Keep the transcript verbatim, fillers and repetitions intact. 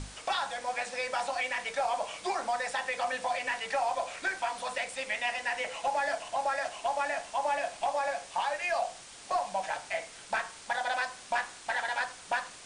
Pas de mauvaise rébasson et dans des clubs. Tout le monde est sapé comme il faut et dans des clubs. Les femmes sont sexy, vénères et dans des... On va le, on va le, on va le, on va le, on va le. Allez, oh. Bombo clap, eh. Bat, bat, bat, bat, bat, bat, bat, bat, bat.